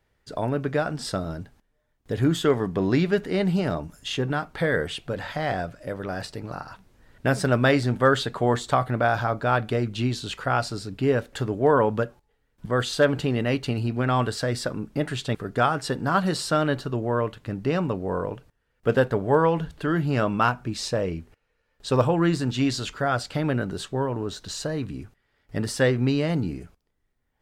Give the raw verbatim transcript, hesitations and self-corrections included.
His only begotten Son, that whosoever believeth in him should not perish, but have everlasting life. That's an amazing verse, of course, talking about how God gave Jesus Christ as a gift to the world. But verse seventeen and eighteen, he went on to say something interesting. For God sent not his Son into the world to condemn the world, but that the world through him might be saved. So the whole reason Jesus Christ came into this world was to save you, and to save me and you.